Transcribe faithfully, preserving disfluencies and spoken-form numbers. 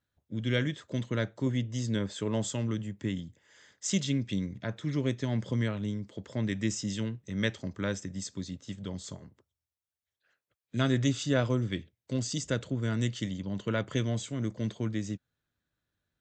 ou de la lutte contre la covid dix-neuf sur l'ensemble du pays, Xi Jinping a toujours été en première ligne pour prendre des décisions et mettre en place des dispositifs d'ensemble. L'un des défis à relever consiste à trouver un équilibre entre la prévention et le contrôle des épidémies.